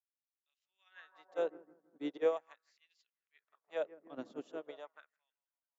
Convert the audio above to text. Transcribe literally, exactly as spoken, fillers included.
A full unedited video has since appeared on a social media platform.